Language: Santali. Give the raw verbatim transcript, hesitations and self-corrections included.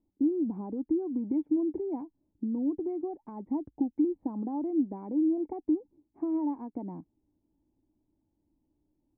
ᱤᱧ ᱵᱷᱟᱨᱚᱛᱤᱭᱚ ᱵᱤᱫᱮᱥ ᱢᱚᱱᱛᱨᱤᱭᱟᱜ ᱱᱳᱴ ᱵᱮᱜᱚᱨ ᱟᱡᱷᱟᱴ ᱠᱩᱠᱞᱤ ᱥᱟᱢᱲᱟᱣ ᱨᱮᱱ ᱫᱟᱲᱮ ᱧᱮᱞ ᱠᱟᱛᱮᱧ ᱦᱟᱦᱟᱲᱟᱜ ᱟᱠᱟᱱᱟ ᱾